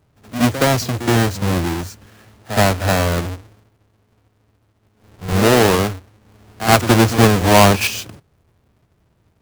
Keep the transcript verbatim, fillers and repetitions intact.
the Fast and Furious movies have had more, after this one was launched